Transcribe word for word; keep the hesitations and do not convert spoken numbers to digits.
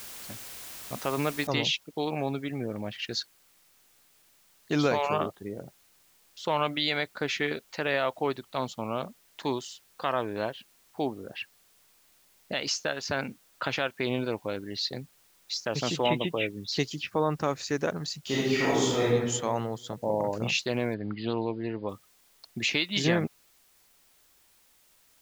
Tadında bir Tamam. değişiklik olur mu onu bilmiyorum açıkçası. İlla ki Sonra oluyordur ya. sonra bir yemek kaşığı tereyağı koyduktan sonra tuz, karabiber, pul biber. Ya istersen kaşar peyniri de koyabilirsin. İstersen Peki soğan da kekik, koyabilirsin. kekik falan tavsiye eder misin? Kekik olsun, ne bileyim, soğan olsun falan Aa, filan. hiç denemedim. Güzel olabilir bak. Bir şey diyeceğim. Bizim